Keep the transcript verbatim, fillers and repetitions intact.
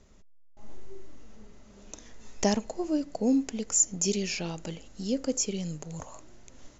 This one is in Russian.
торговый комплекс дирижабль екатеринбург